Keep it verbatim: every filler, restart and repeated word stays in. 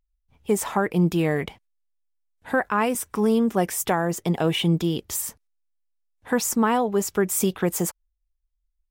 His heart endeared. Her eyes gleamed like stars in ocean deeps. Her smile whispered secrets his